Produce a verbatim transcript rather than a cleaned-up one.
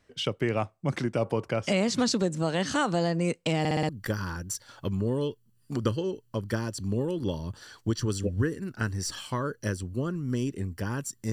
שפירה, מקליטה פודקאסט. יש משהו בדבריך, אבל אני... God's, a moral, the whole of God's moral law, which was written on his heart as one made in God's